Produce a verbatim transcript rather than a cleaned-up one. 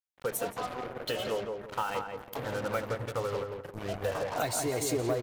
puts a digital pie, and then the microcontroller will read that. I see, I see a light.